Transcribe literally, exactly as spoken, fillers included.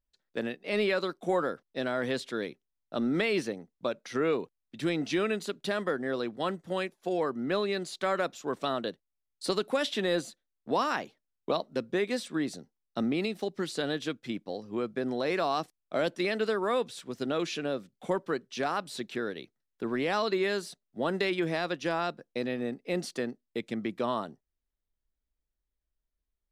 than in any other quarter in our history. Amazing, but true. Between June and September, nearly one point four million startups were founded. So the question is, why? Well, the biggest reason, a meaningful percentage of people who have been laid off are at the end of their ropes with the notion of corporate job security. The reality is, one day you have a job, and in an instant, it can be gone.